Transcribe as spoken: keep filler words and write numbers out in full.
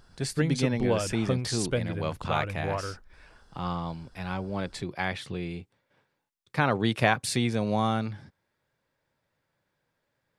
This is the beginning of, of season two Inner Wealth Podcast. Um, and I wanted to actually kind of recap season one.